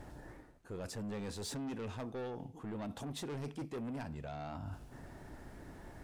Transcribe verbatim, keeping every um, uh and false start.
그가 전쟁에서 승리를 하고 훌륭한 통치를 했기 때문이 아니라